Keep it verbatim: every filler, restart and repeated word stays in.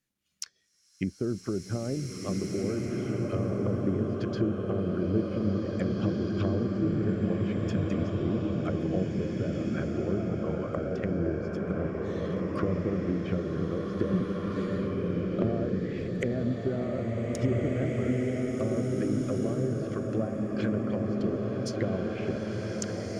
He served for a time on the board uh, of the Institute on Religion and Public Policy in Washington, D C I've also sat on that board, although our tenures did not cross over each other in those days. Uh, and uh, he's a member of the Alliance for Black Pentecostal Scholarship.